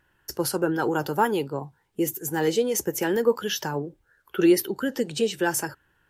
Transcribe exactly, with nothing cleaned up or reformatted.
Sposobem na uratowanie go jest znalezienie specjalnego kryształu, który jest ukryty gdzieś w lasach.